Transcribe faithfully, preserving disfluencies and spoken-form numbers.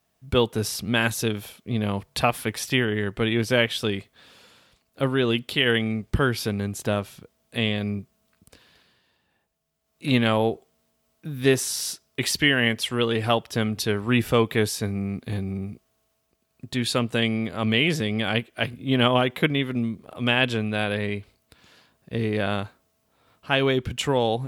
built this massive, you know, tough exterior, but he was actually a really caring person and stuff. And, you know, this experience really helped him to refocus and, and do something amazing. I, I, you know, I couldn't even imagine that a, a, uh, highway patrol